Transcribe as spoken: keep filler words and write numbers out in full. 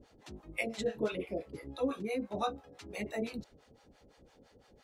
engine को लेकर के, तो ये बहुत बेहतरीन